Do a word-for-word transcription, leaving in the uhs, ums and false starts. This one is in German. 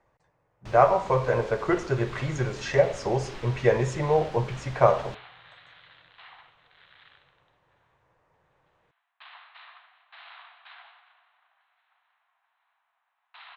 Darauf folgte eine verkürzte Reprise des Scherzos in Pianissimo und Pizzicato.